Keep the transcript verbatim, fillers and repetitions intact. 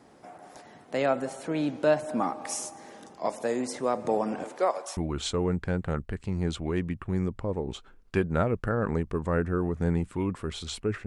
They are the three birthmarks of those who are born of God. Who was so intent on picking his way between the puddles, did not apparently provide her with any food for suspicion.